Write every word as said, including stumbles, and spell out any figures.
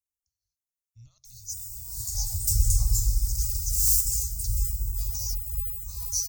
Nördliches Ende